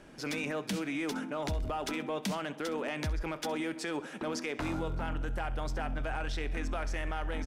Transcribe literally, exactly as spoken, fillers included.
To me, he'll do to you. No holds barred, we're both running through. And now he's coming for you too. No escape, we will climb to the top. Don't stop, never out of shape. His box and my rings.